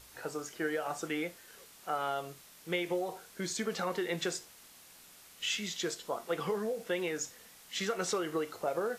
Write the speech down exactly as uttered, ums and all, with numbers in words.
because of his curiosity. Um, Mabel, who's super talented and just, she's just fun. Like, her whole thing is, she's not necessarily really clever,